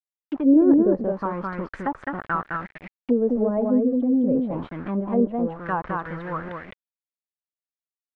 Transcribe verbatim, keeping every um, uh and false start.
He did not go so far as to accept that offer. He was wise in his generation, and eventually got his reward.